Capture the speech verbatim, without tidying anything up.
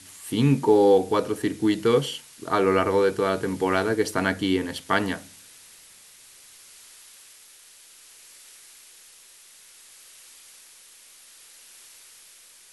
cinco o cuatro circuitos a lo largo de toda la temporada que están aquí en España.